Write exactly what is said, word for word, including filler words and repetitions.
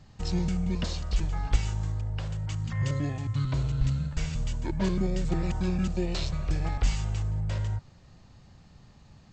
Never over,